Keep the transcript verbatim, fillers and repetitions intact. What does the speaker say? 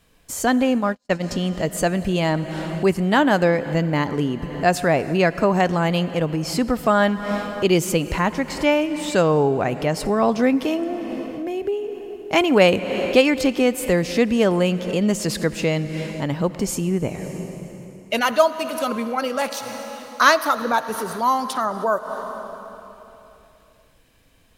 Sunday, March seventeenth at seven p.m. with none other than Matt Lieb. That's right, we are co-headlining. It'll be super fun. It is Saint Patrick's Day, so I guess we're all drinking, maybe? Anyway, get your tickets. There should be a link in this description, and I hope to see you there. And I don't think it's going to be one election. I'm talking about this as long-term work.